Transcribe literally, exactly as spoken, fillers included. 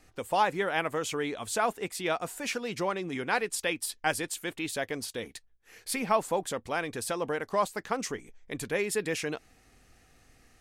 the five-year anniversary of South Ixia officially joining the United States as its fifty-second state. See how folks are planning to celebrate across the country in today's edition